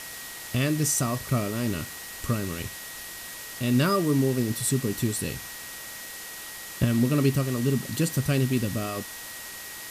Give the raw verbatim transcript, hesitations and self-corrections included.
and the South Carolina primary. And now we're moving into Super Tuesday. And we're going to be talking a little bit, just a tiny bit about